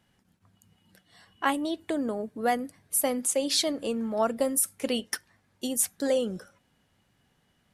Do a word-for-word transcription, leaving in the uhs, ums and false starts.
I need to know when Sensation in Morgan's Creek is playing